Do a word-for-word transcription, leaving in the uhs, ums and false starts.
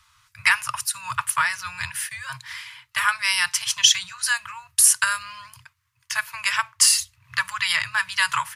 ganz oft zu Abweisungen führen. Da haben wir ja technische User Groups ähm, Treffen gehabt. Da wurde ja immer wieder darauf